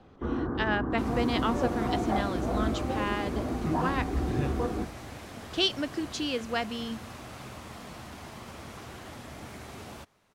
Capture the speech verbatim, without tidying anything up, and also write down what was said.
Uh, Beck Bennett, also from S N L, is Launchpad. Whack. Kate Micucci is Webby.